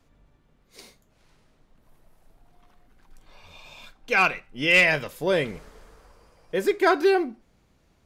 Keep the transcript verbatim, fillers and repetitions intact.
Got it! Yeah, the fling! Is it goddamn